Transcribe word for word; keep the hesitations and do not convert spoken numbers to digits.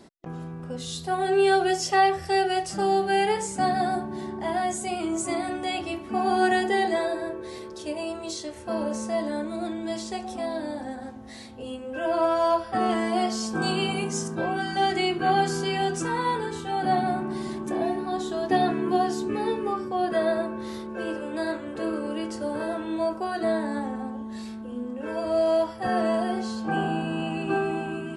کاش دنیا به چرخه به تو برسم، از این زندگی پر دلم، کی میشه فاصلمون بشه کم؟ این راهش نیست، قول دادی باشی و تنها شدم، تنها شدم باش من با خودم، میدونم دوری تو اما گلم، این راهش نیست.